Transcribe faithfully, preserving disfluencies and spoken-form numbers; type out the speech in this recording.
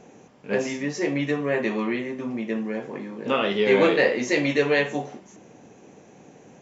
and if you say medium rare they will really do medium rare for you. Not like here, they won't right? that you say medium rare full